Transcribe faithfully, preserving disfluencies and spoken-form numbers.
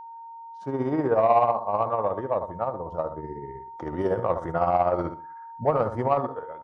Sí, ha, ha ganado la liga al final, o sea que, que bien, al final. Bueno, encima